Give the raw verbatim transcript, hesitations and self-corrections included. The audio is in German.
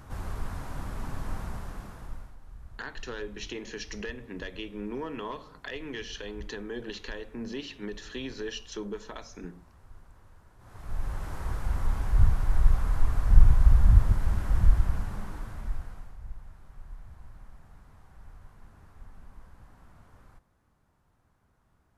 Aktuell bestehen für Studenten dagegen nur noch eingeschränkte Möglichkeiten, sich mit Friesisch zu befassen.